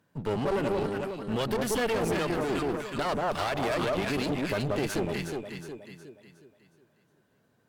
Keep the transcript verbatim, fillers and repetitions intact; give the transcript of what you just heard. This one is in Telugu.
బొమ్మలను మొదటిసారి అమ్మినప్పుడు నా భార్య ఎగిరి గంతేసింది.